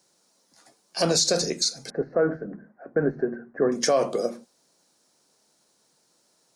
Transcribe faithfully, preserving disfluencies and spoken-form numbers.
Anesthetics and pitocin administered during childbirth.